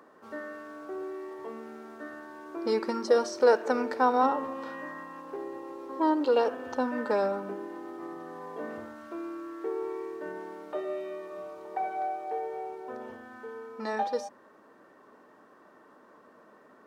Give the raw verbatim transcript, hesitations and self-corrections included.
You can just let them come up and let them go. Notice